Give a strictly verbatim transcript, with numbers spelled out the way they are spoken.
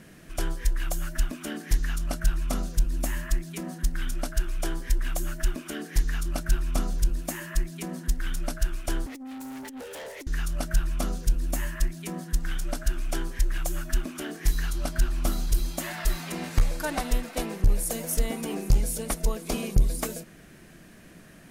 Kanalente ngusexeni ngisesportini